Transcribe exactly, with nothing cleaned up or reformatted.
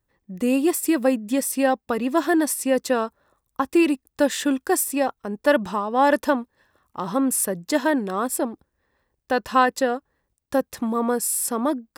देयस्य वैद्यस्य परिवहनस्य च अतिरिक्तशुल्कस्य अन्तर्भावार्थम् अहं सज्जः नासम्, तथा च तत् मम समग्रव्ययस्य